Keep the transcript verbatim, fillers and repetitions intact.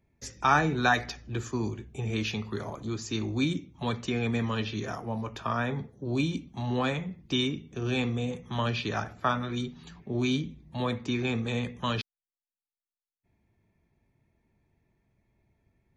I liked the food in Haitian Creole. You say, oui, moi te remè manger. One more time. Oui, moi te remè manger. Finally, oui, moi te remè manger.